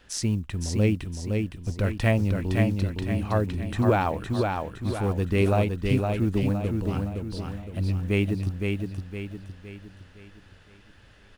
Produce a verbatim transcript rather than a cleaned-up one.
seemed to Milady, but D'Artagnan believed it to be hardly two hours, two hours before the daylight peeped through the window blinds and invaded the